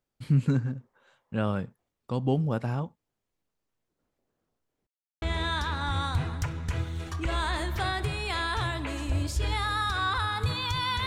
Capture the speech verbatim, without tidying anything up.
Rồi, có bốn quả táo.